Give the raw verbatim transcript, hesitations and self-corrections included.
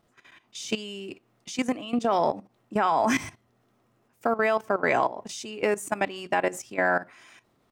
She she's an angel, y'all. For real, for real. She is somebody that is here